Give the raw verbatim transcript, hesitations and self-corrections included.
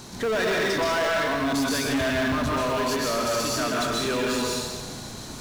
Good idea to try on this thing here. As well as uh, see how this feels.